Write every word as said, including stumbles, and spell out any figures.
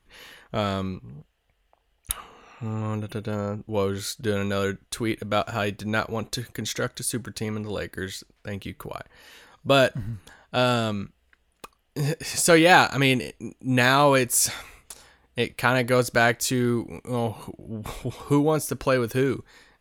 Um, da, da, da. Woj doing another tweet about how he did not want to construct a super team in the Lakers. Thank you, Kawhi. But, mm-hmm. um, so yeah, I mean, now it's, it kind of goes back to, well, who wants to play with who?